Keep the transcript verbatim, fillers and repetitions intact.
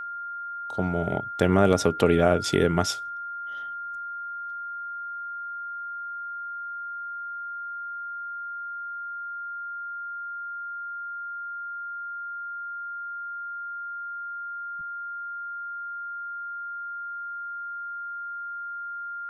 como tema de las autoridades y demás.